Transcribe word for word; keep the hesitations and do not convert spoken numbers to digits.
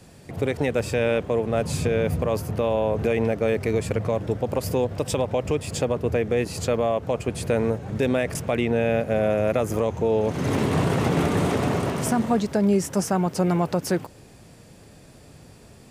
których nie da się porównać wprost do, do innego jakiegoś rekordu. Po prostu to trzeba poczuć, trzeba tutaj być, trzeba poczuć ten dymek, spaliny raz w roku. W samochodzie to nie jest to samo, co na motocyklu.